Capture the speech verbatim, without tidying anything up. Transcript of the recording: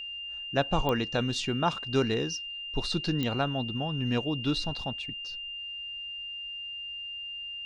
La parole est à Monsieur Marc Dolez, pour soutenir l'amendement numéro deux cent trente-huit.